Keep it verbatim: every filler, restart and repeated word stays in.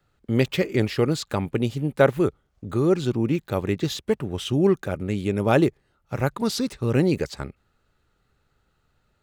مےٚ چھےٚ insurance company ہنٛد طرفہٕ غیر ضروری کوریجس پیٹھ وصول کرنہٕ ینہٕ والہِ رقمہٕ سۭتۍ حیرٲنی گژھان ۔